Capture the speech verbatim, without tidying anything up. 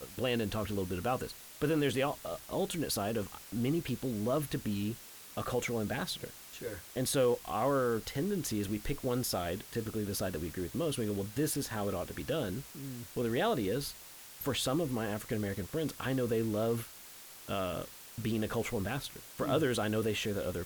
Blandon talked a little bit about this. But then there's the uh, alternate side of many people love to be a cultural ambassador. Sure. And so our tendency is we pick one side, typically the side that we agree with most, and we go, well, this is how it ought to be done. Mm. Well, the reality is, for some of my African-American friends, I know they love uh, being a cultural ambassador. For mm. others, I know they share the other